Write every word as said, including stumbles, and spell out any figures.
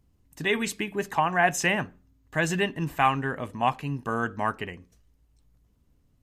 Today we speak with Conrad Sam, president and founder of Mockingbird Marketing.